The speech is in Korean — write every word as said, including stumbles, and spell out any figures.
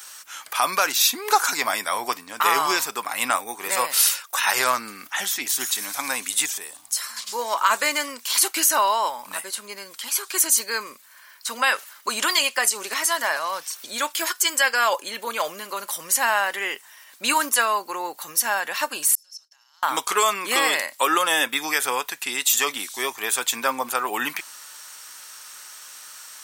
반발이 심각하게 많이 나오거든요. 아. 내부에서도 많이 나오고 그래서 네. 과연 할 수 있을지는 상당히 미지수예요. 자, 뭐 아베는 계속해서 네. 아베 총리는 계속해서 지금 정말 뭐 이런 얘기까지 우리가 하잖아요. 이렇게 확진자가 일본이 없는 거는 검사를 미온적으로 검사를 하고 있어서다. 뭐 그런 예. 그 언론에 미국에서 특히 지적이 있고요. 그래서 진단 검사를 올림픽